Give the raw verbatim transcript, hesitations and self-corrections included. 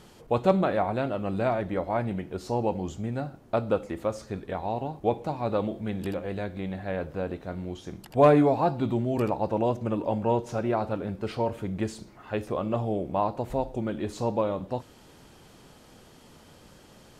وتم إعلان أن اللاعب يعاني من إصابة مزمنة أدت لفسخ الإعارة، وابتعد مؤمن للعلاج لنهاية ذلك الموسم. ويعد ضمور العضلات من الأمراض سريعة الانتشار في الجسم، حيث أنه مع تفاقم الإصابة ينتقل